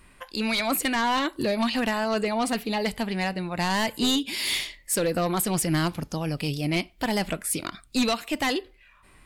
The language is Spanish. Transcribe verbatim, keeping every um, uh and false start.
y muy emocionada. Lo hemos logrado, llegamos al final de esta primera temporada y sobre todo más emocionada por todo lo que viene para la próxima. ¿Y vos qué tal?